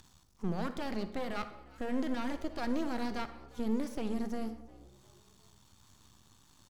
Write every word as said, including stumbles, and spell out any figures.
Motor ரிப்பேரா, ரெண்டு நாளைக்கு தண்ணி வராதா, என்ன செய்யறது?